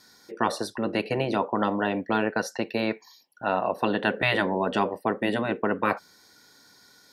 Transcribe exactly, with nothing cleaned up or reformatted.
প্রসেসগুলো দেখে নিই। যখন আমরা এমপ্লয়ারের কাছ থেকে অফার লেটার পেয়ে যাবো বা জব অফার পেয়ে যাবো, এরপরে বাকি